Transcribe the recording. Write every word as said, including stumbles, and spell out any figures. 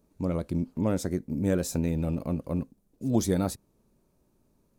monellakin, monessakin mielessä niin on, on, on uusien asioiden